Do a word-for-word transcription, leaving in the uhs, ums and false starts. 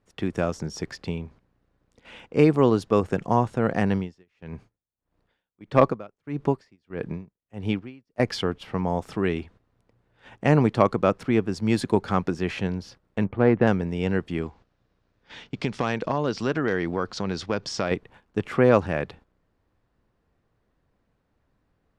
two thousand sixteen. Averill is both an author and a musician. We talk about three books he's written, and he reads excerpts from all three. And we talk about three of his musical compositions and play them in the interview. You can find all his literary works on his website, The Trailhead.